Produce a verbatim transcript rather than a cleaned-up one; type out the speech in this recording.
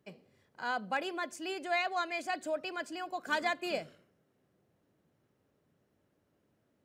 आ, बड़ी मछली जो है वो हमेशा छोटी मछलियों को खा जाती है।